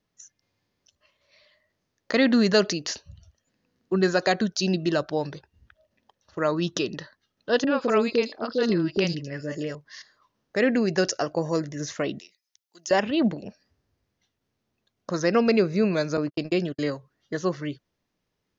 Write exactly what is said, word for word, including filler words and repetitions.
Can you do without it? Unaweza kaa tu chini bila pombe for a weekend. Not even for a weekend, actually weekend inaweza leo. Can you do without alcohol this Friday? Ujaribu. Because I know many of you mmeanza weekend yenyu leo. You're so free.